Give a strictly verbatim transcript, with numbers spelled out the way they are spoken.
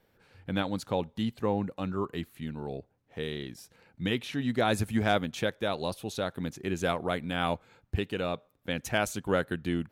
and that one's called Dethroned Under a Funeral Haze. Make sure you guys, if you haven't checked out Lustful Sacraments, it is out right now. Pick it up. Fantastic record, dude.